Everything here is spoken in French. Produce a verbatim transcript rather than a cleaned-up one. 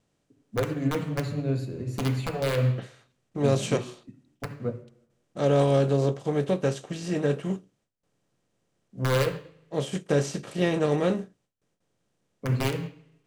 Bah, c'est lui qui fasse une sé- sélection. euh, Bien sûr. Ouais. Alors, euh, dans un premier temps, t'as Squeezie et Natou. Ouais, Ensuite, t'as Cyprien et Norman. ok.